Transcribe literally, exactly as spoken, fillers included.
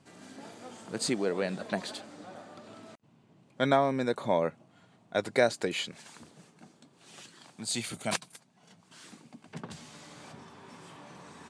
Let's see where we end up next. And now I'm in the car at the gas station. Let's see if we can